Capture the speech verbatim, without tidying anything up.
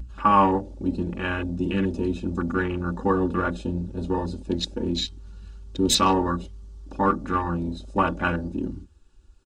how we can add the annotation for grain or coil direction as well as a fixed face to a SOLIDWORKS part drawings flat pattern view.